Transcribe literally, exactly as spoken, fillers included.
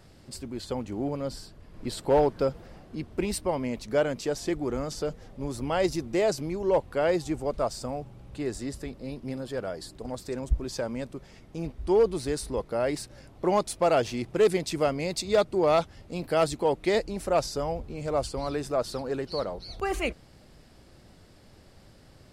distribuição de urnas, escolta e principalmente garantir a segurança nos mais de dez mil locais de votação que existem em Minas Gerais. Então nós teremos policiamento em todos esses locais, prontos para agir preventivamente e atuar em caso de qualquer infração em relação à legislação eleitoral.